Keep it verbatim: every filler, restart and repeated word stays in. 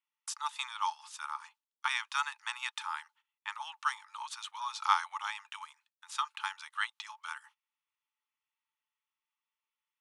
It's nothing at all, said I. I have done it many a time, and old Brigham knows as well as I what I am doing, and sometimes a great deal better.